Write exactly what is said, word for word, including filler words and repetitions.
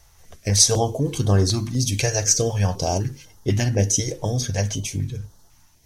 Elle se rencontre dans les oblys du Kazakhstan oriental et d'Almaty entre d'altitude.